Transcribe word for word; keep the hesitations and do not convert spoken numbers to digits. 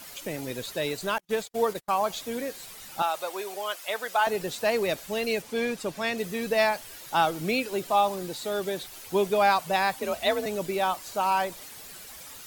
family to stay. It's not just for the college students, uh, but we want everybody to stay. We have plenty of food, so plan to do that. Uh, immediately following the service, we'll go out back. It'll, everything will be outside.